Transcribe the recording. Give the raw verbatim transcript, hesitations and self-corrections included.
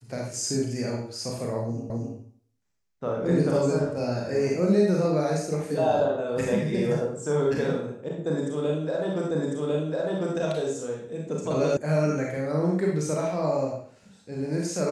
بتاعت الصيف دي او السفر عموما. طيب قول لي، انت طب انت مثلا. ايه، قول لي انت طب عايز تروح فين لا لا الاول؟ لا، مساك ايه بقى تسوي الكلام ده؟ انت اللي تقول انا أنا كنت اللي تقول انا انا كنت هبدأ السؤال، انت اتفضل. خلاص هقول لك، انا ممكن بصراحة اللي نفسي